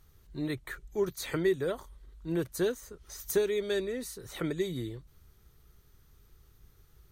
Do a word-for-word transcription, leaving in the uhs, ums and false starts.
Nekk ur tt-ḥmileɣ, nettat tettarra iman-is tḥemmel-iyi.